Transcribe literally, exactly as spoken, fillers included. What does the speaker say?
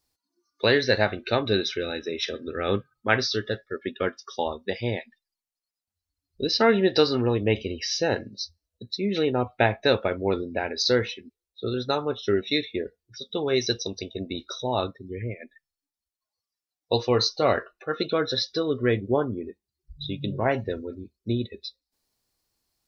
Players that haven't come to this realization on their own might assert that perfect art's clawing the hand. But this argument doesn't really make any sense. It's usually not backed up by more than that assertion, so there's not much to refute here, except the ways that something can be clogged in your hand. Well, for a start, perfect arts are still a grade one unit, so you can ride them when you need it.